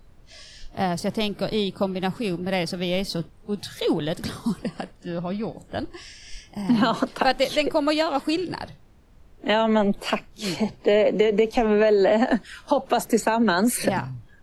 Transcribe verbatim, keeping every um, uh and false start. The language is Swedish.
Så jag tänker i kombination med det, så vi är så otroligt glada att du har gjort den. Ja, tack. För att det, den kommer att göra skillnad. Ja, men tack. Det, det, det kan vi väl hoppas tillsammans. Ja.